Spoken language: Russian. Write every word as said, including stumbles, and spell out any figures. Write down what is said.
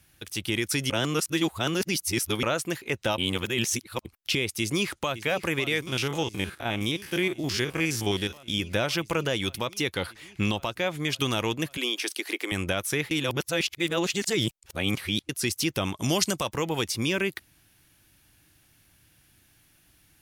Тактики рецидиванность дюханность разных этапов инведельсихов. Часть из них пока проверяют на животных, а некоторые уже производят и даже продают в аптеках, но пока в международных клинических рекомендациях или обозначкой велочницей и циститом можно попробовать меры